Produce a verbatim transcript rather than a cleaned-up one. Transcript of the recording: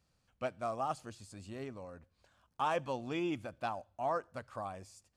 But the last verse, he says, yea, Lord, I believe that thou art the Christ,